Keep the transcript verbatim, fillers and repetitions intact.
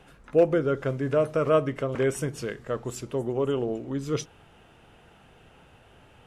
pobjeda kandidata radikalne desnice, kako se to govorilo u izveštaju,